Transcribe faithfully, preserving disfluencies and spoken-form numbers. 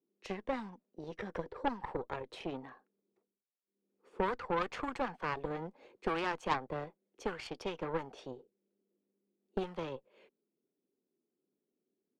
直奔一个个痛苦而去呢？佛陀初转法轮主要讲的就是这个问题，因为